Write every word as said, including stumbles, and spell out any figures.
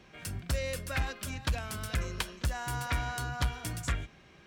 Paper keep gone in dark.